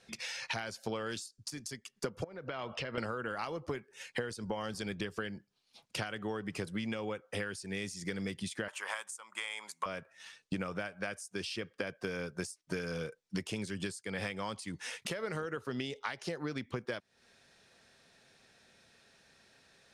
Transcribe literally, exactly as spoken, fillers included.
has flourished. To, to the point about Kevin Huerter, I would put Harrison Barnes in a different category because we know what Harrison is. He's going to make you scratch your head some games, but you know that that's the ship that the the the, the Kings are just going to hang on to. Kevin Huerter, for me, I can't really put that